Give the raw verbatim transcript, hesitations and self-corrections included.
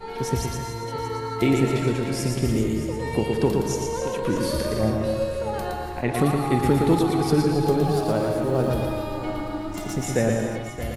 Você fez esse tipo sem querer, com todos, tipo isso, tá ligado? Aí ele foi, ele foi em todos os professores e contou a mesma história. Ele falou, olha, sou sincero.